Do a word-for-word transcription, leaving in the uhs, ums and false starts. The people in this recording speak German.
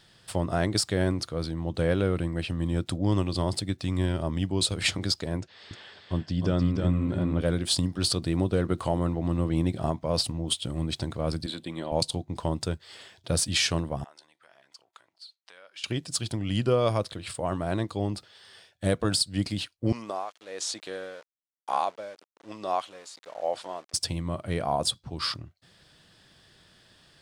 von eingescannt, quasi Modelle oder irgendwelche Miniaturen oder sonstige Dinge, Amiibos habe ich schon gescannt und die dann, und die dann ein, ein relativ simples drei D-Modell bekommen, wo man nur wenig anpassen musste und ich dann quasi diese Dinge ausdrucken konnte. Das ist schon wahnsinnig beeindruckend. Der Schritt jetzt Richtung LiDAR hat, glaube ich, vor allem einen Grund, Apples wirklich unnachlässige Arbeit, unnachlässiger Aufwand, das Thema A R zu pushen.